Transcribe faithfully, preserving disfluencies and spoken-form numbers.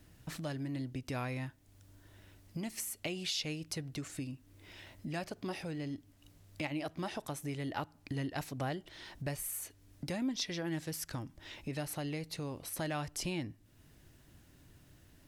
أفضل من البداية. نفس أي شيء تبدو فيه، لا تطمحوا لل يعني اطمحوا قصدي للأ... للأفضل، بس دائما شجعوا نفسكم. إذا صليتوا صلاتين